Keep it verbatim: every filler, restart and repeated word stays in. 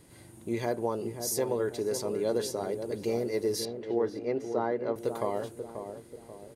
You had one you had similar one to this on the other side. Again, it is towards the inside of the car.